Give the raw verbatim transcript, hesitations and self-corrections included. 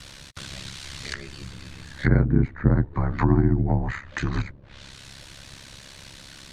Add this track by Brian Walsh to the